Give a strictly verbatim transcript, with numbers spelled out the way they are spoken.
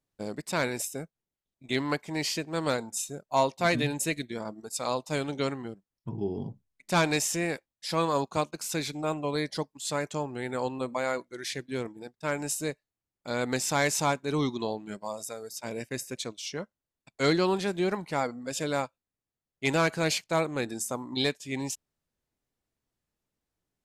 Ee, bir tanesi gemi makine işletme mühendisi. altı ay Hı. denize gidiyor abi. Mesela altı ay onu görmüyorum. Oo. Bir tanesi şu an avukatlık stajından dolayı çok müsait olmuyor. Yine onunla bayağı görüşebiliyorum yine. Bir tanesi e, mesai saatleri uygun olmuyor bazen vesaire. Efes'te çalışıyor. Öyle olunca diyorum ki abi mesela yeni arkadaşlıklar mı edinsem, millet yeni